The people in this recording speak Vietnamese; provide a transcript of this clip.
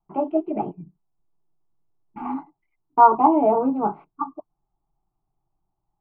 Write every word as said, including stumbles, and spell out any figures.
cái cái cái bạn không cái này đâu nhưng mà